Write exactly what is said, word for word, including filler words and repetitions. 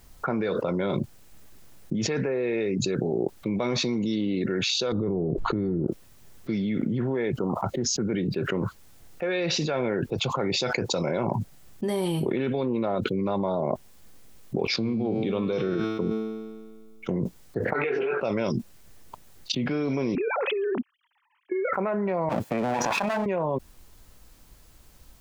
데였다면 이 세대 이제 뭐 동방신기를 시작으로 그, 그 이후에 좀 아티스트들이 이제 좀 해외 시장을 개척하기 시작했잖아요. 네. 뭐 일본이나 동남아, 뭐 중국 이런 데를 좀, 좀 타겟을 했다면 지금은 한 학년, 공공에서 한 학년